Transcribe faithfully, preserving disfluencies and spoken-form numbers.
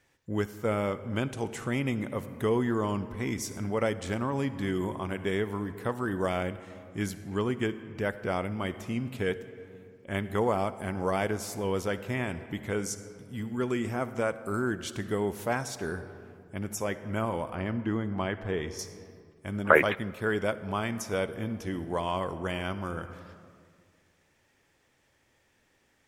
with the mental training of go your own pace. And what I generally do on a day of a recovery ride is really get decked out in my team kit and go out and ride as slow as I can, because you really have that urge to go faster. And it's like, no, I am doing my pace. And then right. if I can carry that mindset into R A W or RAM or